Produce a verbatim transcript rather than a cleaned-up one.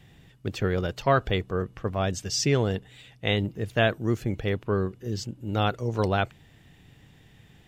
material, that tar paper, provides the sealant. And if that roofing paper is not overlapped